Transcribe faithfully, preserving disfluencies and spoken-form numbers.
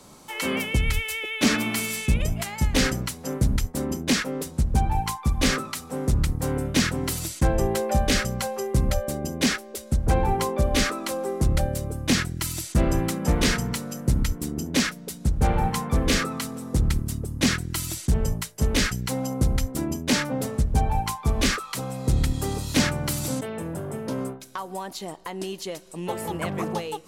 I want you, I need you, most in every way.